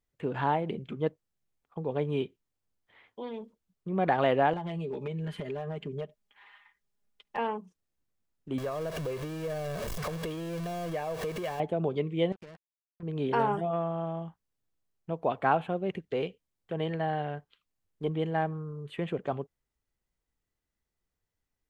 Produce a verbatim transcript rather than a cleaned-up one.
thứ hai đến chủ nhật không có ngày nghỉ. Ừ. Nhưng mà đáng lẽ ra là ngày nghỉ của mình là sẽ là ngày chủ nhật. À. Lý do là bởi vì uh, công ty nó giao ca pê i cho mỗi nhân viên, mình nghĩ à. là nó nó quá cao so với thực tế, cho nên là nhân viên làm xuyên suốt cả một